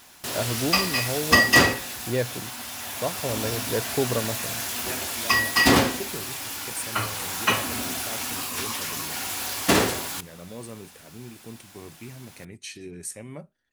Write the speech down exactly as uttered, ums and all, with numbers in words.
هجومه ان هو ياكل، صح ولا ايه؟ زي الكوبرا مثلا. يعني الفكره دي في سنه دي حاجه ما ينفعش نقولها بالله. يعني انا معظم التعابين اللي كنت بربيها ما كانتش سامه